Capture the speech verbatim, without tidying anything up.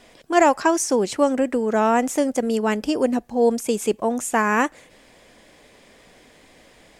เมื่อเราเข้าสู่ช่วงฤดูร้อนซึ่งจะมีวันที่อุณหภูมิสี่สิบองศา